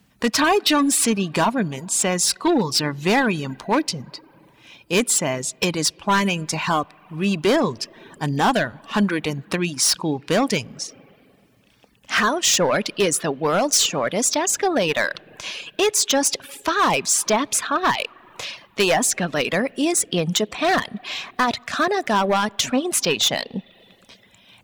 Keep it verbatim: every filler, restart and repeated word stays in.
The Taichung city government says schools are very important. It says it is planning to help rebuild another one hundred three school buildings. How short is the world's shortest escalator? It's just five steps high. The escalator is in Japan, at Kanagawa train station.